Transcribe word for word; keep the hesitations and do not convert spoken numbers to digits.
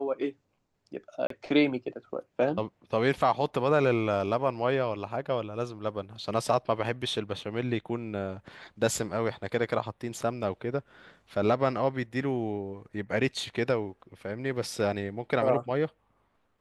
هو ايه يبقى كريمي كده شويه، فاهم؟ طب طب ينفع احط بدل اللبن ميه ولا حاجه، ولا لازم لبن؟ عشان انا ساعات ما بحبش البشاميل يكون آه، دسم قوي، احنا كده كده حاطين سمنه وكده، فاللبن اه بيديله يبقى ريتش كده و- فاهمني، بس يعني ممكن اعمله اه بميه.